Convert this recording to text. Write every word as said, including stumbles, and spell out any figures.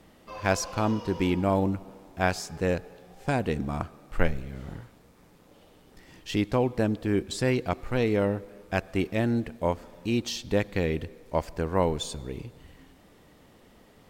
has come to be known as the Fatima prayer. She told them to say a prayer at the end of each decade of the Rosary.